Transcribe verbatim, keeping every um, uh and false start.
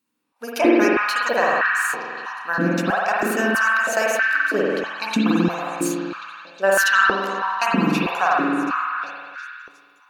We get right to the facts, running twenty episodes are concise and complete in twenty minutes. Less talk and more comments.